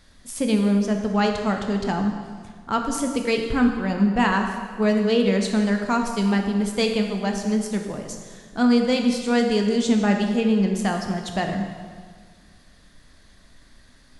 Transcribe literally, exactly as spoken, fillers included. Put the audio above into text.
Sitting rooms at the White Hart Hotel. Opposite the great pump room, Bath, where the waiters from their costume might be mistaken for Westminster boys, only they destroyed the illusion by behaving themselves much better.